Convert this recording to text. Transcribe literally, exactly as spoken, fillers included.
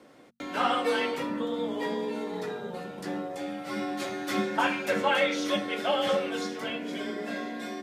Now I know that if I should become a stranger